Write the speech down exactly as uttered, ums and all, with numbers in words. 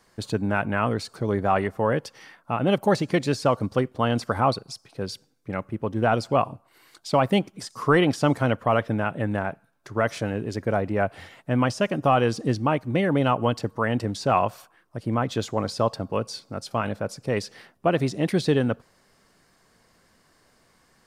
interested in that now. There's clearly value for it. Uh, and then, of course, he could just sell complete plans for houses because, you know, people do that as well. So I think creating some kind of product in that in that direction is a good idea. And my second thought is, is Mike may or may not want to brand himself. Like he might just want to sell templates. That's fine if that's the case. But if he's interested in the